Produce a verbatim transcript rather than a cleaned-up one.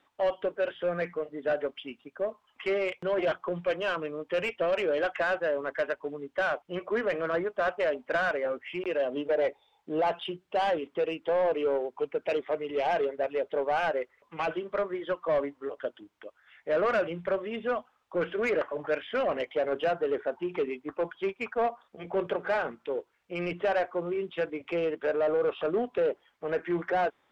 otto persone con disagio psichico che noi accompagniamo in un territorio, e la casa è una casa comunità in cui vengono aiutate a entrare, a uscire, a vivere la città, il territorio, contattare i familiari, andarli a trovare, ma all'improvviso Covid blocca tutto. E allora all'improvviso costruire con persone che hanno già delle fatiche di tipo psichico un controcanto, iniziare a convincerli che per la loro salute non è più il caso